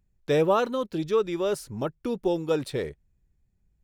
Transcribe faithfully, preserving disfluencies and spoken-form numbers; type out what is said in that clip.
તહેવારનો ત્રીજો દિવસ મટ્ટૂ પોંગલ છે.